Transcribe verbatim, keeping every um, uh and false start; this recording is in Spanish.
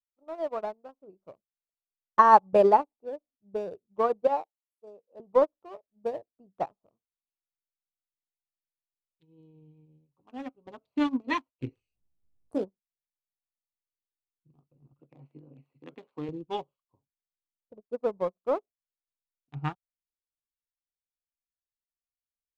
uno devorando a su hijo. A. Velázquez. B. Goya. C. El Bosco. D. Picasso. Eh, ¿Cómo era la primera opción? Velázquez. Sí. No, pero no creo que haya sido ese. Creo que fue El Bosco. ¿Crees que fue Bosco? Ajá.